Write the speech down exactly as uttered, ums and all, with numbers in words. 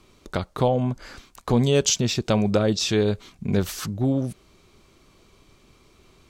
kropka com. Koniecznie się tam udajcie. W głównym